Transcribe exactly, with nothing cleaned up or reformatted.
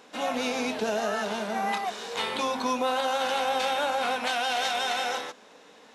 Bonita, Tucumana.